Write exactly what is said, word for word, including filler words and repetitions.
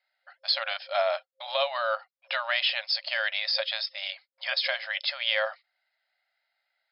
sort of uh, lower duration securities, such as the U S Treasury two-year